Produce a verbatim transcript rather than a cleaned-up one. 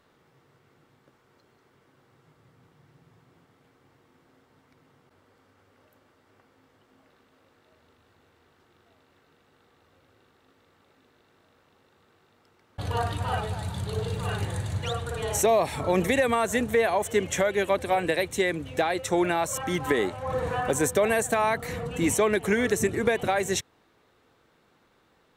So, und wieder mal sind wir auf dem Turkey-Rod Run, direkt hier im Daytona Speedway. Es ist Donnerstag, die Sonne glüht, es sind über dreißig